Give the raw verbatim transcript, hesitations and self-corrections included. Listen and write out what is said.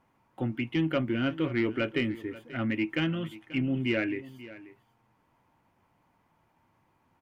Compitió en campeonatos rioplatenses, americanos y mundiales.